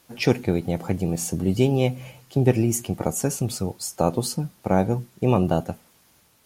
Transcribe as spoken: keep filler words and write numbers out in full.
подчеркивает необходимость соблюдения Кимберлийским процессом своего статуса, правил и мандатов.